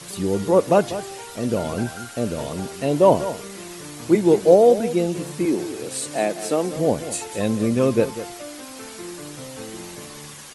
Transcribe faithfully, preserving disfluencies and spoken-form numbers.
your budget, and on and on and on. We will all begin to feel this at some point, and we know that